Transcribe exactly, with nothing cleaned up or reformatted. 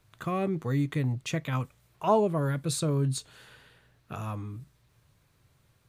com, where you can check out all of our episodes. Um,